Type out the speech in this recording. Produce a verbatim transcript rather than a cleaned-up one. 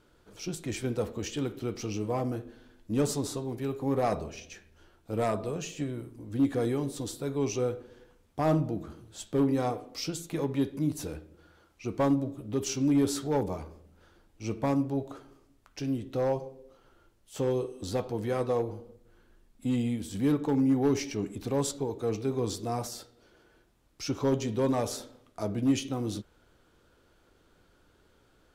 Wszystkie święta w Kościele, które przeżywamy, niosą z sobą wielką radość. Radość wynikającą z tego, że Pan Bóg spełnia wszystkie obietnice, że Pan Bóg dotrzymuje słowa, że Pan Bóg czyni to, co zapowiadał i z wielką miłością i troską o każdego z nas przychodzi do nas, aby nieść nam